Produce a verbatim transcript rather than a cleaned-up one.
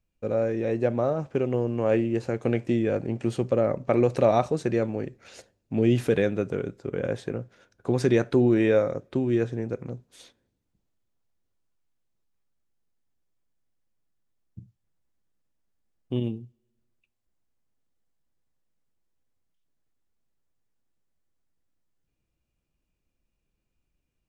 Ahora hay, hay llamadas, pero no, no hay esa conectividad. Incluso para, para los trabajos sería muy, muy diferente, te, te voy a decir, ¿no? ¿Cómo sería tu vida, tu vida sin internet? Mm,